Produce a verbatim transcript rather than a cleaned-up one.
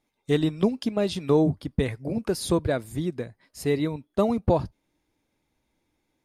Ele nunca imaginou que perguntas sobre a vida seriam tão importantes.